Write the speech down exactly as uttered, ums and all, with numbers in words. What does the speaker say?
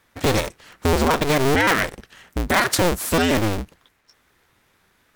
who's about to get married. That's who Flynn